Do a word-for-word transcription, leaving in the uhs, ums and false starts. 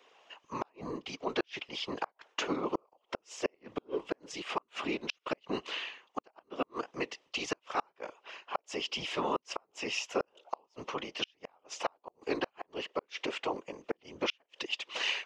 Meinen die unterschiedlichen Akteure auch dasselbe, wenn sie von Frieden sprechen? Unter anderem mit dieser Frage hat sich die fünfundzwanzigste Außenpolitische Jahrestagung in der Heinrich-Böll-Stiftung in Berlin beschäftigt.